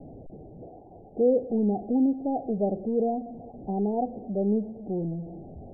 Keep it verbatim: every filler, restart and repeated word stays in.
Té una única obertura en arc de mig punt.